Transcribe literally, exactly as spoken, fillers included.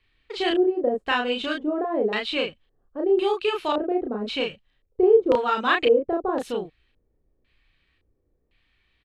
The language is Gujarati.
જરૂરી દસ્તાવેજો જોડાયેલા છે અને યોગ્ય ફોર્મેટમાં છે તે જોવા માટે તપાસો.